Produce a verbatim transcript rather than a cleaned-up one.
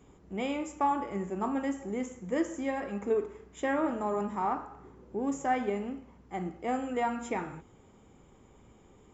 names found in the nominees' list this year include Cheryl Noronha Wu Tsai Yen and Ng Liang Chiang